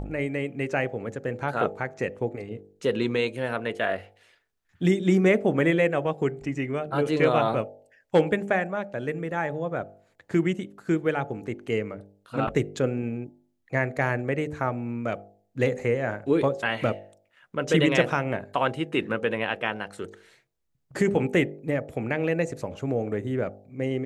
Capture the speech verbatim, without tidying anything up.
ในในในใจผมมันจะเป็นภาคหกภาคเจ็ดพวกนี้เจ็ดรีเมคใช่ไหมครับในใจรีรีเมคผมไม่ได้เล่นเอาว่าคุณจริงๆว่าเชื่อป่ะแบบผมเป็นแฟนมากแต่เล่นไม่ได้เพราะว่าแบบคือวิธีคือเวลาผมติดเกมอ่ะมันติดจนงานการไม่ได้ทำแบบเละเทะอ่ะเพราะแบบมันชีวิตจะพังอ่ะตอนที่ติดมันเป็นยังไงอาการหนักสุดคือผมติดเนี่ยผมนั่งเล่นได้สิบสองชั่วโมงโดยที่แบบไม่